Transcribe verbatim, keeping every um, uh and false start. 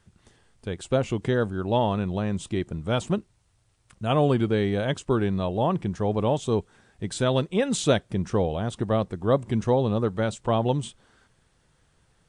Take special care of your lawn and landscape investment. Not only do they uh, expert in uh, lawn control, but also excel in insect control. Ask about the grub control and other pest problems